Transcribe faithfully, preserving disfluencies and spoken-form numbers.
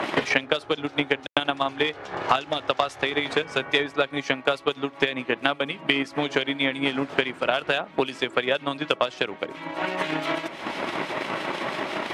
શંકાસ્પદ લૂંટની ઘટનાના મામલે હાલમાં તપાસ થઈ રહી છે. સત્યાવીસ લાખની શંકાસ્પદ લૂંટ થયાની ઘટના બની. બે ઇસમો ચોરીની અણીએ લૂંટ કરી ફરાર થયા. પોલીસે ફરિયાદ નોંધી તપાસ શરૂ કરી.